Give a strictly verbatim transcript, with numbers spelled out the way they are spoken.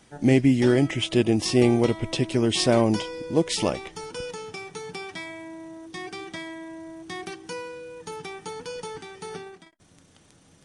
Maybe you're interested in seeing what a particular sound looks like.